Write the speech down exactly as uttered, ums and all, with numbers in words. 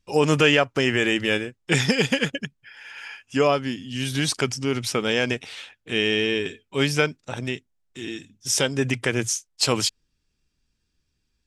Onu da yapmayı vereyim yani. Yo abi, yüzde yüz katılıyorum sana. Yani e, o yüzden hani e, sen de dikkat et, çalış.